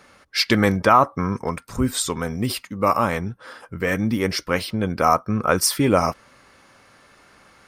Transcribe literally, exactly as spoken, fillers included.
Stimmen Daten und Prüfsummen nicht überein, werden die entsprechenden Daten als fehlerhaft